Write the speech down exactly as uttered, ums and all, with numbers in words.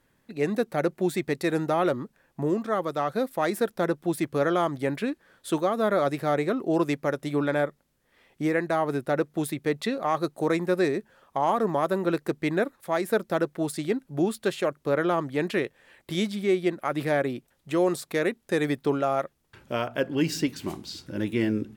எந்த தடுப்பூசி பெற்றிருந்தாலும் மூன்றாவதாக ஃபைசர் தடுப்பூசி பெறலாம் என்று சுகாதார அதிகாரிகள் உறுதிப்படுத்தியுள்ளனர். இரண்டாவது தடுப்பூசி பெற்று ஆக குறைந்தது ஆறு மாதங்களுக்கு பின்னர் ஃபைசர் தடுப்பூசியின் பூஸ்டர் ஷாட் பெறலாம் என்று டிஜிஏயின் அதிகாரி ஜோன் ஸ்கெரிட் தெரிவித்துள்ளார். Uh, at least six months. And again,